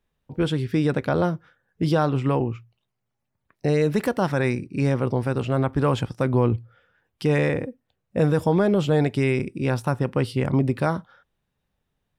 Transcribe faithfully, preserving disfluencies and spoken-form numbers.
ο οποίος έχει φύγει για τα καλά ή για άλλους λόγους. Ε, δεν κατάφερε η Everton φέτος να αναπληρώσει αυτά τα γκολ. Και ενδεχομένως να είναι και η αστάθεια που έχει αμυντικά